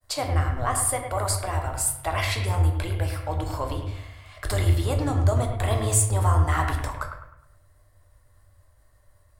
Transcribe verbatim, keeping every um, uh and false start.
Černám lase porozprával strašidelný príbeh o duchovi, ktorý v jednom dome premiestňoval nábytok.